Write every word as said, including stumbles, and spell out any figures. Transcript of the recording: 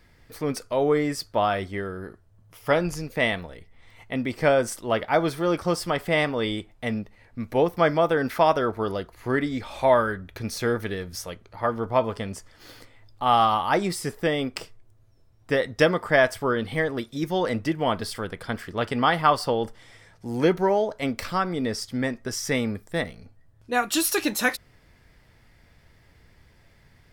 influenced always by your friends and family. And because, like, I was really close to my family, and both my mother and father were, like, pretty hard conservatives, like, hard Republicans, uh, I used to think that Democrats were inherently evil and did want to destroy the country. Like, in my household, liberal and communist meant the same thing. Now, just to contextualize,